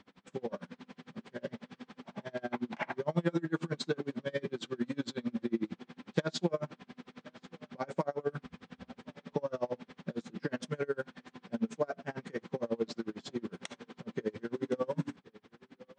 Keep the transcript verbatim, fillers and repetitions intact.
four. Okay, and the only other difference that we've made is we're using the Tesla bifilar coil as the transmitter and the flat pancake coil as the receiver. Okay, here we go.